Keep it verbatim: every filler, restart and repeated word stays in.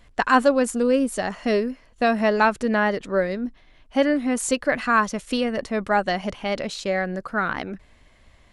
The other was Louisa, who, though her love denied it room, hid in her secret heart a fear that her brother had had a share in the crime.